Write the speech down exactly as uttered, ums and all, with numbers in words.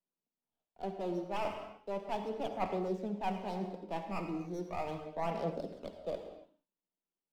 As a result, the targeted population sometimes does not behave or respond as expected.